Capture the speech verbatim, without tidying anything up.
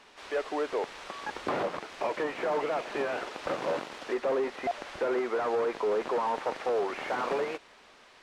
Ja, hoe is het? Oké, okay, ciao, grazie. Italy, Italy, Bravo, Eco, Eco Alpha four, Charlie.